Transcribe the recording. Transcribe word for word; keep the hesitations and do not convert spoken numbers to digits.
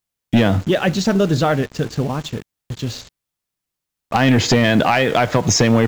Yeah. Yeah, I just have no desire to, to, to watch it. It just... I understand. I, I felt the same way